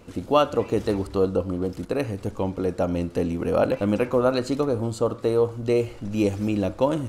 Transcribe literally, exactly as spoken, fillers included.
veinticuatro. ¿Qué te gustó del dos mil veintitrés? Esto es completamente libre, ¿vale? También recordarles, chicos, que es un sorteo de diez mil coins.